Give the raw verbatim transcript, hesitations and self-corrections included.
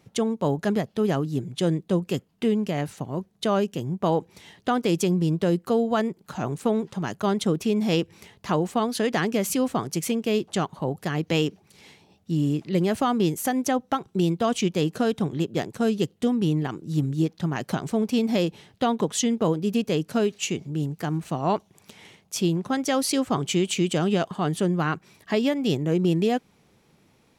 中部今日都有嚴峻到極端嘅火災警報，當地正面對高溫、強風同埋乾燥天氣，投放水彈嘅消防直升機作好戒備。而另一方面，新州北面多處地區同獵人區亦都面臨炎熱同埋強風天氣，當局宣布呢啲地區全面禁火。前昆州消防處處長約翰遜話：喺一年裏面呢一